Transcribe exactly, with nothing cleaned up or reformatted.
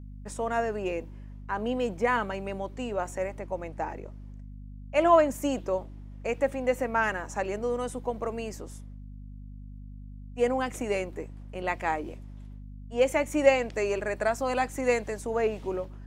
persona de bien, a mí me llama y me motiva a hacer este comentario. El jovencito, este fin de semana, saliendo de uno de sus compromisos, tiene un accidente en la calle. Y ese accidente y el retraso del accidente en su vehículo